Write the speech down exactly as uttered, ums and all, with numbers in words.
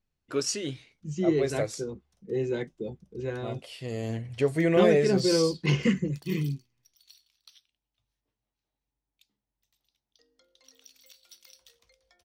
Sí, Sí, apuestas. exacto, exacto. O sea, Ok, yo fui uno no de mentira, pero esos.